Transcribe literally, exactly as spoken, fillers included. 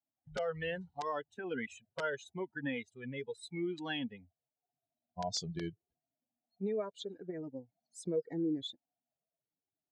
Our men, our artillery should fire smoke grenades to enable smooth landing. Awesome, dude. New option available. Smoke ammunition.